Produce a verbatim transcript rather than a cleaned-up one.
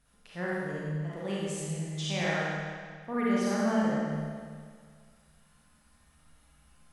carefully at the lady sitting in the chair, for it is our mother.